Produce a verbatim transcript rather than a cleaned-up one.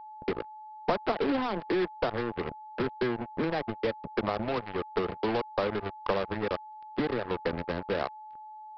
Vaikka ihan yhtä hyvin pystyy minäkin keskittymään muihin juttuihin kuin Lotta Ylisukkalan viiran kirjan lukemisen seassa.